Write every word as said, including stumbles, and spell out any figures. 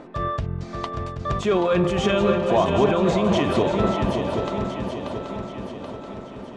救恩之声广播中心制作。